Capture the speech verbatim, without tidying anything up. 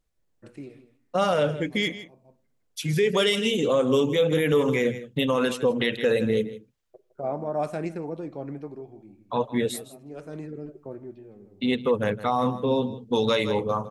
बढ़ती है। हाँ, क्योंकि चीजें बढ़ेंगी और लोग भी अपग्रेड होंगे, अपनी नॉलेज को अपडेट करेंगे। काम और आसानी से होगा तो इकोनॉमी तो ग्रो होगी ही। ऑब्वियस। जितनी आसानी से होगा इकोनॉमी उतनी ज्यादा ग्रो ये होगी। तो है, काम तो होगा ही होगा।